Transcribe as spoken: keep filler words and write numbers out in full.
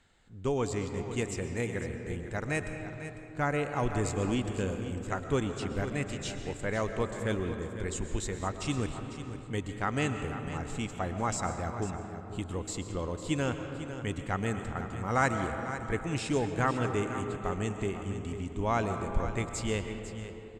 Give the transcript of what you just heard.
douăzeci de piețe negre pe internet care au dezvăluit că infractorii cibernetici ofereau tot felul de presupuse vaccinuri, medicamente, cum ar fi faimoasa de acum hidroxiclorochină, medicament antimalarie, precum și o gamă de echipamente individuale de protecție